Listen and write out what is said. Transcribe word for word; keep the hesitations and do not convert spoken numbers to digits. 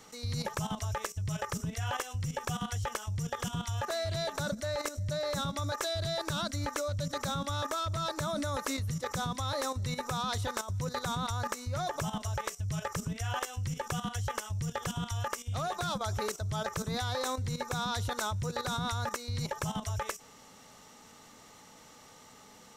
बाबा gate पर तुरिया आउंदी वाशना फुल्लां तेरे दर दे उत्ते आवां मैं तेरे नां दी जोत जगावां बाबा न्यौ न्यौ सीस चकावां आउंदी वाशना फुल्लां दी ओ बाबा गेट पर तुरिया आउंदी वाशना फुल्लां दी ओ बाबा गेट पर तुरिया आउंदी वाशना फुल्लां दी बाबा